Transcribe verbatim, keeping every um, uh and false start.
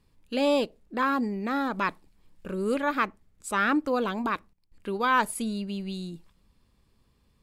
เลขด้านหน้าบัตรหรือรหัสสามตัวหลังบัตรหรือว่า ซี วี วี